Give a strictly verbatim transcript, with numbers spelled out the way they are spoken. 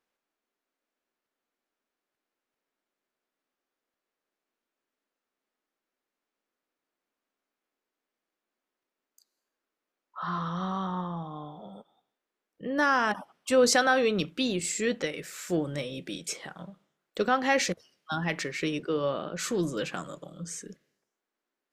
哦，那就相当于你必须得付那一笔钱了。就刚开始可能还只是一个数字上的东西。